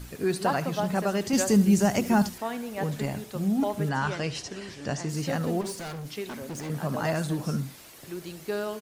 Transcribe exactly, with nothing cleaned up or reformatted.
der österreichischen Kabarettistin Lisa Eckert und der guten Nachricht, dass sie sich an Ostern vom Eiersuchen